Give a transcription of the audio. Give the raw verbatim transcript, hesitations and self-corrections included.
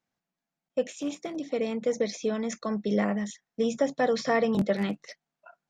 Existen diferentes versiones compiladas, listas para usar en Internet.